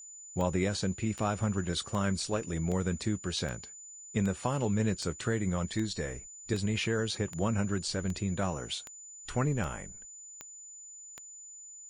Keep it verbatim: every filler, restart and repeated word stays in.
while the S and P five hundred has climbed slightly more than two percent. In the final minutes of trading on Tuesday, Disney shares hit one hundred seventeen dollars and twenty-nine cents.